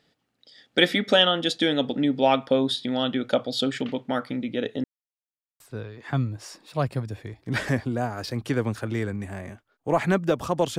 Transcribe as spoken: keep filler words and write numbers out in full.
But if you plan on just doing a new blog post, you want to do a couple social bookmarking to get it in. يحمس، ايش رايك ابدا فيه؟ لا عشان كذا بنخليه للنهاية. وراح نبدأ بخبر